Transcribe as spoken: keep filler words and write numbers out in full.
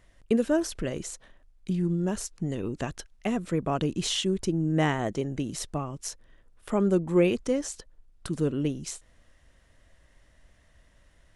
In the first place, you must know that everybody is shooting mad in these parts, from the greatest to the least.